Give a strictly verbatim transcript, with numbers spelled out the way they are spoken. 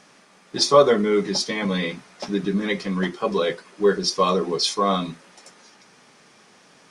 His father moved his family to the Dominican Republic, where his father was from.